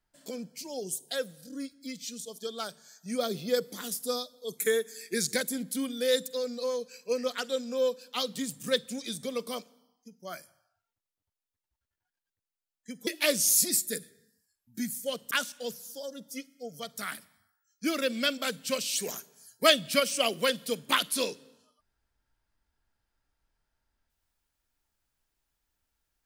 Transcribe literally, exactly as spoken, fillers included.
controls every issues of your life. You are here, pastor, okay, it's getting too late, oh no, oh no, I don't know how this breakthrough is going to come. Keep quiet. Keep quiet. He existed before as authority over time. You remember Joshua, when Joshua went to battle,